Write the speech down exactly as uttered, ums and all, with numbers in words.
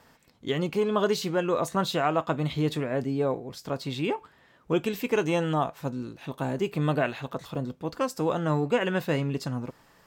يعني كاين اللي ما غاديش يبان له اصلا شي علاقه بين حياته العاديه والاستراتيجيه، ولكن الفكره ديالنا في هذه الحلقه هذه كما كاع الحلقات الاخرين ديال البودكاست هو انه كاع المفاهيم اللي تنهضروا